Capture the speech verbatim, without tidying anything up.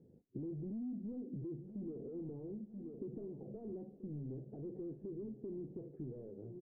L'église de style roman est en croix latine avec un chevet semi-circulaire.